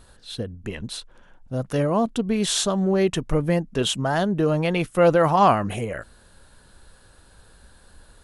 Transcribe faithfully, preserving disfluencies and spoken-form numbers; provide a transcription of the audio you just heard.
said Bince, "that there ought to be some way to prevent this man doing any further harm here."